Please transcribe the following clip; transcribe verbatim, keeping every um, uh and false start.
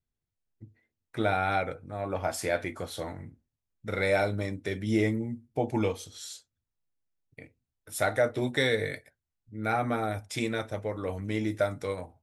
Claro, no, los asiáticos son realmente bien populosos. Eh, Saca tú que nada más China está por los mil y tantos